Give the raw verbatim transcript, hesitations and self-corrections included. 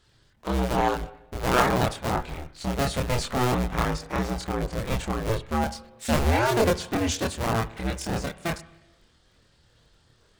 And uh, now it's working. So this would be scrolling past as it's going through each one of those parts. So now that it's finished its work and it says it fixed